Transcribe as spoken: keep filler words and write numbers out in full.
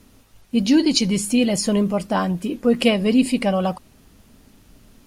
I giudici di stile sono importanti poiché verificano la